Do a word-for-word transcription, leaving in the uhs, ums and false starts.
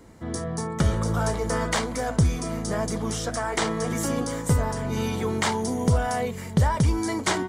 Di ko kaya natanggapin na di mo siya kayang alisin sa iyong buhay. Laging nandiyan